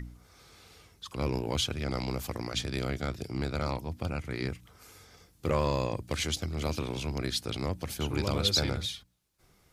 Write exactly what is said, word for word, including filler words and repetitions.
Esclar, el bo seria anar a una farmàcia i dir, oiga, me darà algo para reír. Però per això estem nosaltres, els humoristes, no? Per fer oblidar les penes.